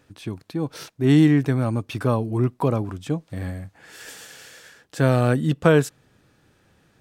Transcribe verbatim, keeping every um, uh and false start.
지역도요. 내일 되면 아마 비가 올 거라고 그러죠. 예. 자, 이팔